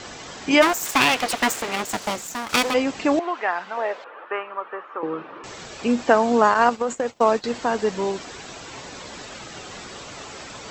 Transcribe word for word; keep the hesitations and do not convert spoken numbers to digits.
E eu sei que, tipo assim, essa pessoa é meio que um lugar, não é bem uma pessoa. Então lá você pode fazer bolo.